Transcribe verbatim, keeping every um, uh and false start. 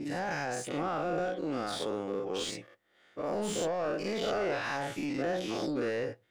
نه شما باید اون مسئله بپرسیم و اون سوال که آیا حرفی زد خوبه